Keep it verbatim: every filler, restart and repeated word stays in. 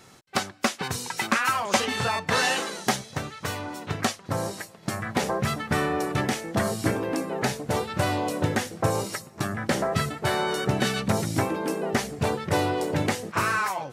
Oh, she's a brick.